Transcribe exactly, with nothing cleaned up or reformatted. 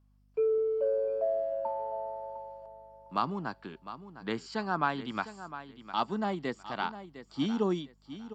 まもなく列車が参ります。危ないですから黄色い